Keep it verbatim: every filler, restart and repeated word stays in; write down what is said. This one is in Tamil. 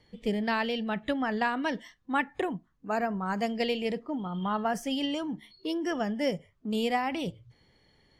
திருநாளில் மட்டும் அல்லாமல் மற்றும் வர மாதங்களில் இருக்கும் அமாவாசையிலும் இங்கு வந்து நீராடி